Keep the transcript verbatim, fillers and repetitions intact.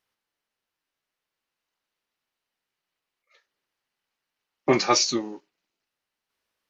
Und hast du